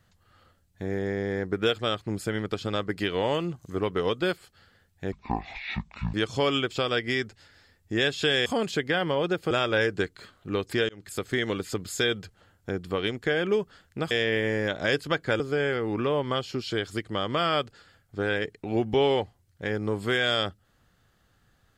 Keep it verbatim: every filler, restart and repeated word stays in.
בדרך כלל אנחנו מסיימים את השנה בגירעון ולא בעודף. יכול, אפשר להגיד, יש נכון שגם העודף עלה על ההדק, להוציא היום כספים או לסבסד דברים כאלו. האצבע קל הזה הוא לא משהו שיחזיק מעמד, ורובו נובע